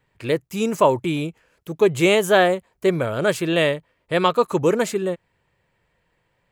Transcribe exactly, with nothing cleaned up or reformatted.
फाटल्या तीन फावटीं तुका जें जाय तें मेळनाशिल्लें हें म्हाका खबर नाशिल्लें.